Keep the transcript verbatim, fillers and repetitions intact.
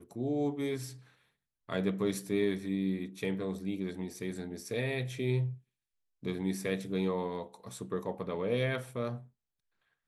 Clubes. Aí depois teve Champions League dois mil e seis, dois mil e sete. dois mil e sete ganhou a Supercopa da UEFA.